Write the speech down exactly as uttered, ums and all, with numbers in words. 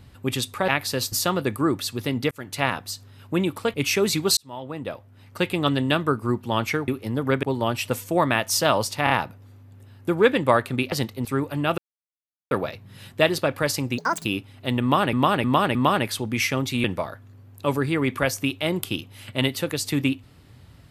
which is press access to some of the groups within different tabs. When you click, it shows you a small window. Clicking on the number group launcher in the ribbon will launch the Format Cells tab. The ribbon bar can be present in through another way. That is by pressing the Alt key, and mnemonic, mnemonic, mnemonic, mnemonics will be shown to you in bar. Over here we press the N key, and it took us to the